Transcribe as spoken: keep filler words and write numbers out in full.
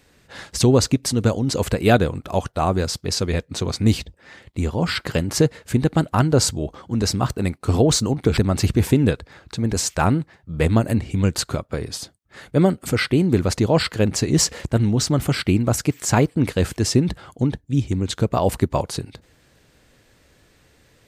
Sowas gibt's nur bei uns auf der Erde und auch da wäre es besser, wir hätten sowas nicht. Die Roche-Grenze findet man anderswo und es macht einen großen Unterschied, wenn man sich befindet. Zumindest dann, wenn man ein Himmelskörper ist. Wenn man verstehen will, was die Roche-Grenze ist, dann muss man verstehen, was Gezeitenkräfte sind und wie Himmelskörper aufgebaut sind.